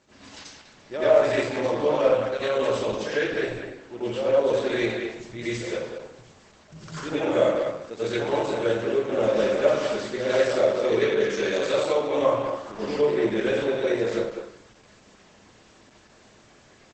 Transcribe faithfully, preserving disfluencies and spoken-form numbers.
Ja fizikamo tomēr jānosauc četri, kurus vēlos arī izskatīt. Pirmkārt, tas ir konsekventi turpinātais darbs, kas tika aizsākts jau iepriekšējā sasaukumā, un šobrīd ir rezultējies ar